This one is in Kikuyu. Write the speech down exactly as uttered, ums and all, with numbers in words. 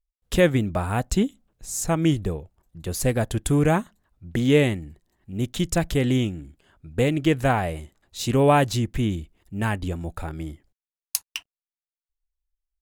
Kevin Bahati, Samido, Josega Tutura, Bien, Nikita Keling, Ben Githae, Shirowa G P, Nadia Mukami.